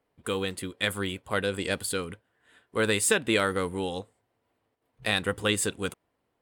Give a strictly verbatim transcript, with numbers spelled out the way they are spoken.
go into every part of the episode, where they said the Argo rule and replace it with